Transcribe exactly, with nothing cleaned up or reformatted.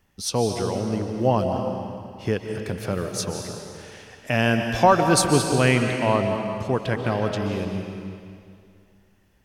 soldier. Only one hit a Confederate soldier. And part of this was blamed on poor technology and